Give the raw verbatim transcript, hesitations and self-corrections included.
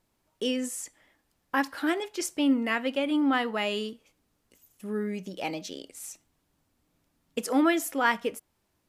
is I've kind of just been navigating my way through the energies. It's almost like it's